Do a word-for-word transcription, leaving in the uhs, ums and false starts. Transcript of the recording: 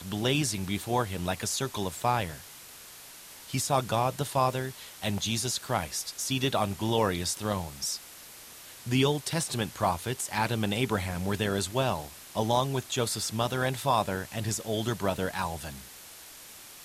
blazing before him like a circle of fire. He saw God the Father and Jesus Christ seated on glorious thrones. The Old Testament prophets, Adam and Abraham, were there as well, along with Joseph's mother and father and his older brother Alvin.